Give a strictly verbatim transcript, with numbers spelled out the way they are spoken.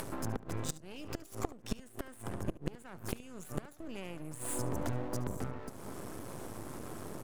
Direitos, conquistas e desafios das mulheres.